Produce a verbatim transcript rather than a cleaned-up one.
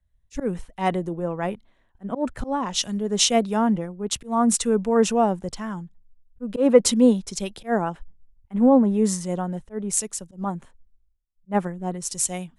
"Truth," added the wheelwright, "an old calash under the shed yonder, which belongs to a bourgeois of the town, who gave it to me to take care of, and who only uses it on the thirty-sixth of the month. Never, that is to say,